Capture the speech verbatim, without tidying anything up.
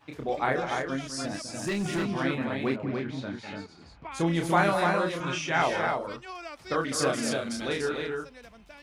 Irish spring scent zings your brain and awakens your senses. So when you finally emerge from the shower, thirty-seven minutes later,